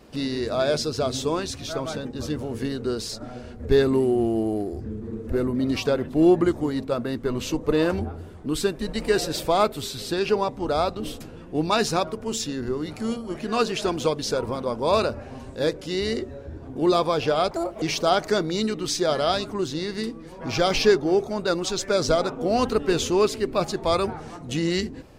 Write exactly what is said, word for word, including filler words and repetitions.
Que a essas ações que estão sendo desenvolvidas pelo, pelo Ministério Público e também pelo Supremo, no sentido de que esses fatos sejam apurados o mais rápido possível. E que o, o que nós estamos observando agora é que o Lava Jato está a caminho do Ceará, inclusive já chegou com denúncias pesadas contra pessoas que participaram de